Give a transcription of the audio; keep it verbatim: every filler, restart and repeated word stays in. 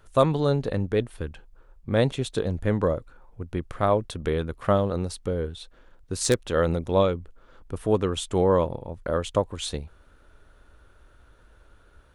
Northumberland and Bedford, Manchester and Pembroke would be proud to bear the crown and the spurs, the sceptre and the globe, before the restorer of aristocracy.